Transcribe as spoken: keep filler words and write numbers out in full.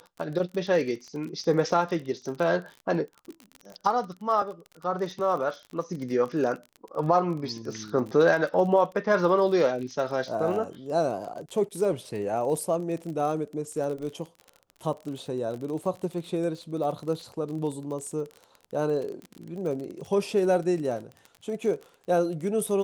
Hani dört beş ay geçsin, işte mesafe girsin falan. Hani aradık mı abi, kardeş ne haber? Nasıl gidiyor filan? Var mı bir Hmm. sıkıntı? Yani o muhabbet her zaman oluyor yani lise arkadaşlıklarında. Ha, yani çok güzel bir şey ya. O samimiyetin devam etmesi yani böyle çok tatlı bir şey yani. Böyle ufak tefek şeyler için böyle arkadaşlıkların bozulması yani bilmiyorum hoş şeyler değil yani. Çünkü yani günün sonunda